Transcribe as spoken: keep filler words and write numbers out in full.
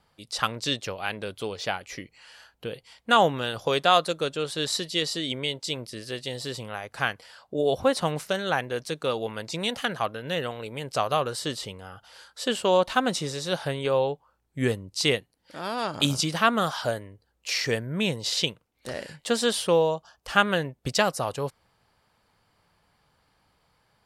长治久安的做下去。对，那我们回到这个就是世界是一面镜子这件事情来看，我会从芬兰的这个我们今天探讨的内容里面找到的事情啊，是说他们其实是很有远见啊，以及他们很全面性。对，就是说他们比较早就